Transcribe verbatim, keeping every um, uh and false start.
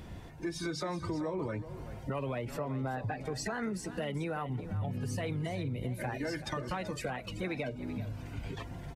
This is a song called Roll Away. Roll Away from uh, Backdoor Slams, their new album of the same name, in fact. The title track. Here we go. Here we go.